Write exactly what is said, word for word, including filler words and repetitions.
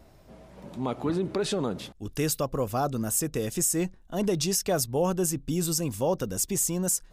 Uma coisa impressionante. O texto aprovado na C T F C ainda diz que as bordas e pisos em volta das piscinas